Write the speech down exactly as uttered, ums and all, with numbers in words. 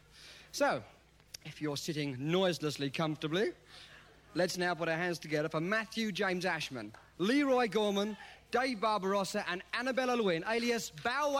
So, if you're sitting noiselessly comfortably, let's now put our hands together for Matthew James Ashman, Leroy Gorman, Dave Barbarossa and Annabella Lewin, alias Bow Wow.